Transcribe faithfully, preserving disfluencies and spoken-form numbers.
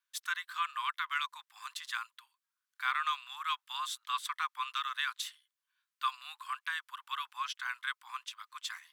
ପାଞ୍ଚ ତାରିଖ ନଅଟା ବେଳକୁ ପହଞ୍ଚି ଯାଆନ୍ତୁ, କାରଣ ମୋର ବସ୍ ଦଶଟା ପନ୍ଦରରେ ଅଛି, ତ ମୁଁ ଘଣ୍ଟାଏ ପୂର୍ବରୁ ବସ୍ ଷ୍ଟାଣ୍ଡରେ ପହଞ୍ଚିବାକୁ ଚାହେଁ।